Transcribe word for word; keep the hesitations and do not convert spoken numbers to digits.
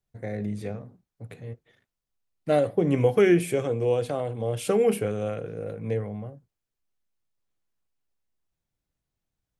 大概理解了。OK，那会你们会学很多像什么生物学的呃内容吗？